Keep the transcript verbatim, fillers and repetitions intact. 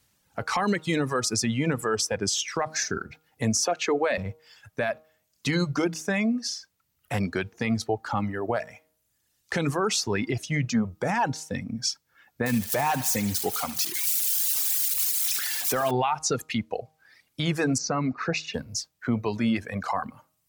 A karmic universe is a universe that is structured in such a way that do good things and good things will come your way. Conversely, if you do bad things, then bad things will come to you. There are lots of people, even some Christians, who believe in karma.